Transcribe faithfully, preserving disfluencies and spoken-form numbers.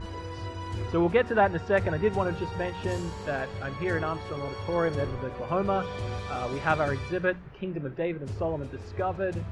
So we'll get to that in a second. I did want to just mention that I'm here in Armstrong Auditorium in Edmond, Oklahoma. Uh, we have our exhibit, Kingdom of David and Solomon Discovered.